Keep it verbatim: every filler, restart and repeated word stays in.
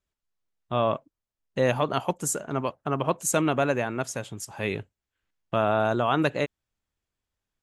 اه. إيه، حط احط س... انا ب... انا بحط سمنه بلدي عن نفسي عشان صحيه. فلو عندك اي